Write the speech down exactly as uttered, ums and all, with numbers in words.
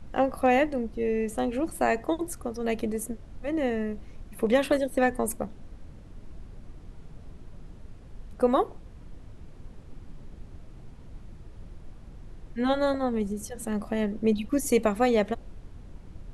Incroyable, donc euh, cinq jours, ça compte quand on a que deux semaines. Euh, il faut bien choisir ses vacances, quoi. Comment? Non, non, non, mais c'est sûr, c'est incroyable. Mais du coup, c'est parfois, il y a plein